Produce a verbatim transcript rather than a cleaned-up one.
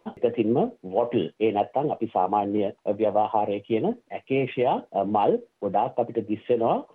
එකතින්ම වොටල් ඒ නැත්තම් අපි සාමාන්‍ය ව්‍යවහාරයේ කියන ඇකේෂියා මල් ගොඩාක් අපිට දිස් වෙනවා